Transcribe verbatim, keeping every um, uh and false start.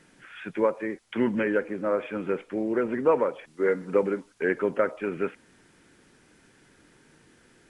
w sytuacji trudnej, w jakiej znalazł się zespół, rezygnować. Byłem w dobrym kontakcie z zespołem.